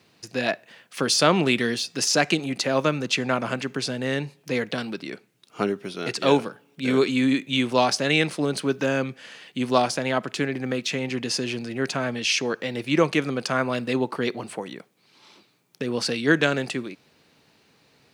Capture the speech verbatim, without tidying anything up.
that for some leaders, the second you tell them that you're not one hundred percent in, they are done with you. one hundred percent. It's yeah. over. You, yeah. you, you've lost any influence with them. You've lost any opportunity to make change or decisions, and your time is short. And if you don't give them a timeline, they will create one for you. They will say, you're done in two weeks.